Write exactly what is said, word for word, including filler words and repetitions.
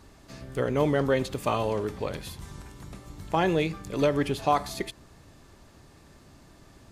There are no membranes to foul or replace. Finally, it leverages Hawk's six